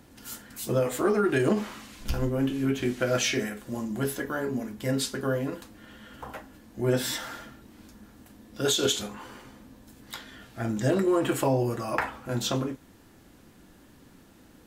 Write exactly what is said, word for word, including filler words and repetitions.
Without further ado, I'm going to do a two-pass shave. One with the grain, one against the grain, with the system. I'm then going to follow it up, and somebody